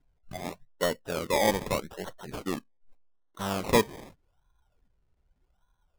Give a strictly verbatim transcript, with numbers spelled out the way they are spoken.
that uh, the artifact is pretty good. Uh, so